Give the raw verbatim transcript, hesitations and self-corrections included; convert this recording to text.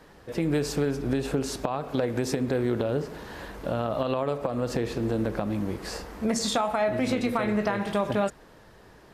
I think this will, this will spark, like this interview does, uh, a lot of conversations in the coming weeks. Mister Shroff, I appreciate you finding the time to talk to us.